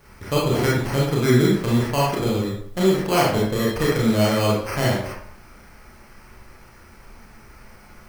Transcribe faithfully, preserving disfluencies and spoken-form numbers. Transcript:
Couple of extensively released from responsibility and is flattered they have taken the matter out of hands.